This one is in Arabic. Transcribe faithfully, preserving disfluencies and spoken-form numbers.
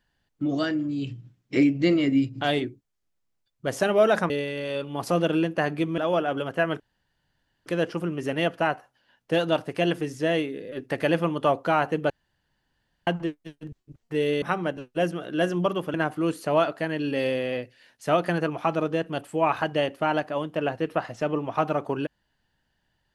مغني، ايه الدنيا دي؟ ايوه. بس انا بقول لك المصادر اللي انت هتجيب من الاول قبل ما تعمل كده، تشوف الميزانيه بتاعتك تقدر تكلف ازاي، التكاليف المتوقعه هتبقى قد إيه. محمد لازم لازم برضه فلنا فلوس، سواء كان ال سواء كانت المحاضره ديت مدفوعه، حد هيدفع لك او انت اللي هتدفع حساب المحاضره كلها.